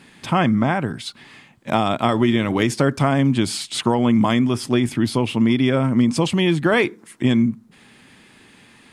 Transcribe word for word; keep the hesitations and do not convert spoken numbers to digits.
Time matters. Uh, are we going to waste our time just scrolling mindlessly through social media? I mean, social media is great in